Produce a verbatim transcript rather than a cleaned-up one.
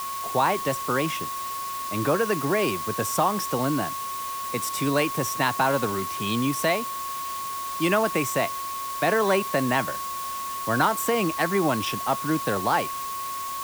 quiet desperation, and go to the grave with the song still in them. It's too late to snap out of the routine, you say? You know what they say, better late than never. We're not saying everyone should uproot their life.